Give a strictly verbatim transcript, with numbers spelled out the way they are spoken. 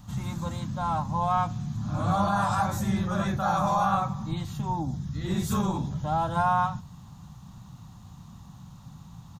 aksi berita hoak, menolak aksi berita hoak, isu, isu, sara,